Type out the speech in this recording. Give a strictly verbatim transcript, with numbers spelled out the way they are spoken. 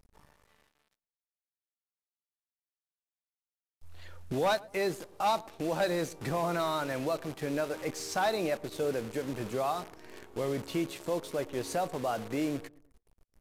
What is up? What is going on? And welcome to another exciting episode of Driven to Draw, where we teach folks like yourself about being